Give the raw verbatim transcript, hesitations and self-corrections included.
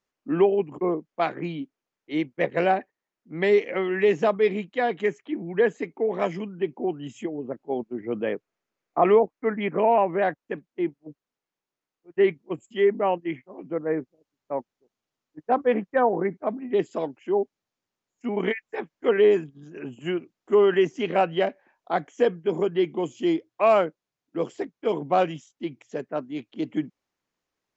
Londres, Paris et Berlin. Mais euh, les Américains, qu'est-ce qu'ils voulaient? C'est qu'on rajoute des conditions aux accords de Genève. Alors que l'Iran avait accepté beaucoup de négocier, mais en échange de la sanctions. Les Américains ont rétabli les sanctions sous réserve que les, que les Iraniens acceptent de renégocier, un, leur secteur balistique, c'est-à-dire qui est une